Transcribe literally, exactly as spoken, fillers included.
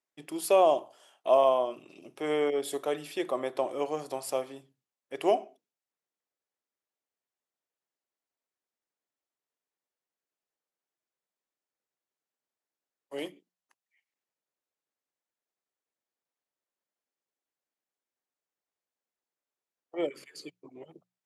Et tout ça euh, peut se qualifier comme étant heureuse dans sa vie. Et toi? Oui, oui, effectivement.